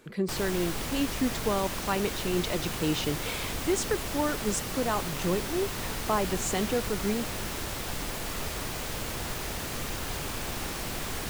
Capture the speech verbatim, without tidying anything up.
concerning K through twelve climate change education. This report was put out jointly by the Center for Green